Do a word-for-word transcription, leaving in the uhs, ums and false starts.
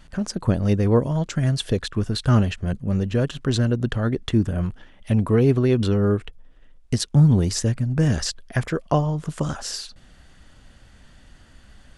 Consequently, they were all transfixed with astonishment when the judges presented the target to them and gravely observed, "It's only second best, after all the fuss."